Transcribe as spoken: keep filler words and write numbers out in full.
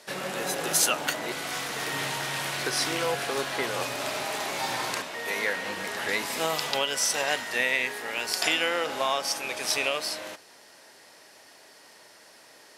They, they suck. Casino Filipino. They are making me crazy. Oh, what a sad day for us. Peter lost in the casinos.